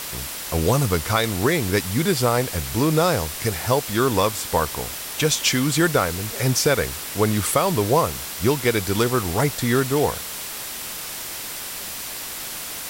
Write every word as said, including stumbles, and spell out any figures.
A one-of-a-kind ring that you design at Blue Nile can help your love sparkle. Just choose your diamond and setting. When you've found the one, you'll get it delivered right to your door.